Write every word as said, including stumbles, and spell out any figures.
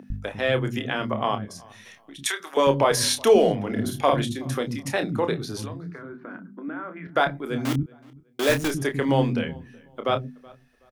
The Hare with the Amber Eyes, which took the world by storm when it was published in twenty ten. God, it was as long ago as that. Well, now he's back with a new Letters to Commando about